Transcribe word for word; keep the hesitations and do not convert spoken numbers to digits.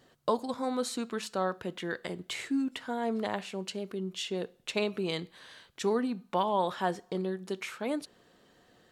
Oklahoma superstar pitcher and two-time national championship champion Jordy Bahl has entered the transfer.